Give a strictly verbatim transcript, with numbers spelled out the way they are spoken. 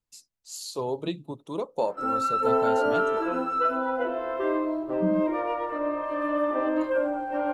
Sobre cultura pop, você tem conhecimento?